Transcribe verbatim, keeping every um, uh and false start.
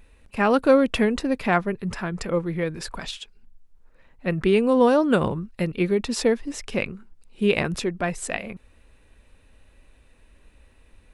Calico returned to the cavern in time to overhear this question, and being a loyal gnome and eager to serve his king, he answered by saying,